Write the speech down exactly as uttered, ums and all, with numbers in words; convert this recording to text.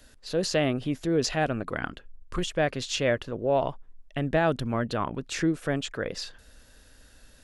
So saying, he threw his hat on the ground, pushed back his chair to the wall, and bowed to Mordaunt with true French grace.